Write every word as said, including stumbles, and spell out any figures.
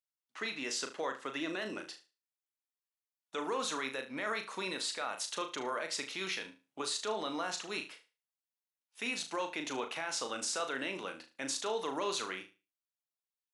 Previous support for the amendment. The rosary that Mary Queen of Scots took to her execution was stolen last week. Thieves broke into a castle in southern England and stole the rosary.